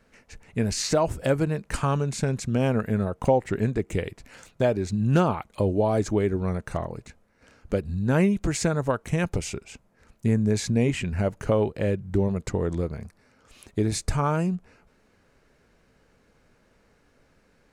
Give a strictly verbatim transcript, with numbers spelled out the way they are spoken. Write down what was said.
in a self-evident, common-sense manner in our culture indicates that is not a wise way to run a college. But ninety percent of our campuses in this nation have co-ed dormitory living. It is time